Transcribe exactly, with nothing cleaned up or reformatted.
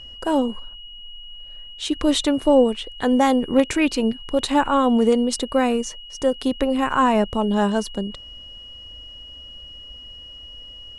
Go." She pushed him forward, and then, retreating, put her arm within Mister Gray's, still keeping her eye upon her husband.